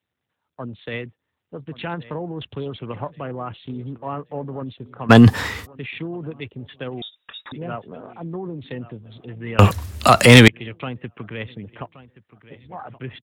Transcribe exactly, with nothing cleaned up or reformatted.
unsaid. There's the chance for all those players who were hurt by last season, or, or the ones who've come in, to show that they can still do that. I know the incentive is, is there uh, anyway, because you're trying to progress in the cup. What a boost